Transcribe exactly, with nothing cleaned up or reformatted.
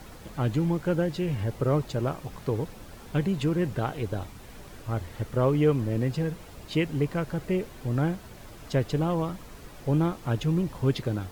ᱟᱸᱡᱚᱢ ᱟᱠᱟᱫᱟ ᱡᱮ ᱦᱮᱯᱨᱟᱣ ᱪᱟᱞᱟᱜ ᱚᱠᱛᱚ ᱟᱹᱰᱤ ᱡᱳᱨᱮ ᱫᱟᱜ ᱮᱫᱟ ᱟᱨ ᱦᱮᱯᱨᱟᱣᱤᱭᱟᱹ ᱢᱚᱱᱮᱡᱟᱨ ᱪᱮᱫ ᱞᱮᱠᱟ ᱠᱟᱛᱮ ᱚᱱᱟᱭ ᱪᱟᱪᱟᱞᱟᱣᱼᱟ ᱚᱱᱟ ᱟᱸᱡᱚᱢᱤᱧ ᱠᱷᱚᱡ ᱠᱟᱱᱟ ᱾